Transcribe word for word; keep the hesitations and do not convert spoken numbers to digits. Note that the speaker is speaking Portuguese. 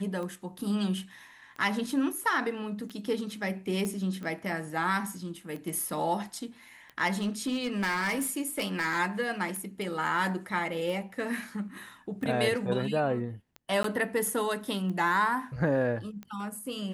vida aos pouquinhos, a gente não sabe muito o que que a gente vai ter, se a gente vai ter azar, se a gente vai ter sorte. A gente nasce sem nada, nasce pelado, careca. O É, primeiro isso é banho verdade. é outra pessoa quem dá. É. Então, assim.